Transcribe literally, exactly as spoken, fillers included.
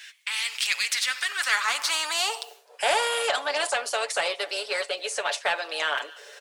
And can't wait to jump in with her. Hi, Jamie. Hey, oh my goodness, I'm so excited to be here. Thank you so much for having me on.